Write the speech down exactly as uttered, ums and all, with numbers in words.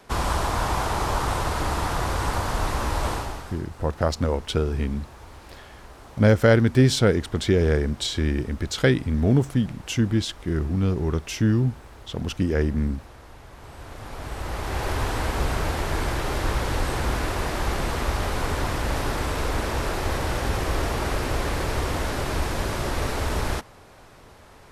Podcasten er optaget henne. Og når jeg er færdig med det, så eksporterer jeg hjem til M P tre, en monofil, typisk et hundrede og otteogtyve, som måske er i den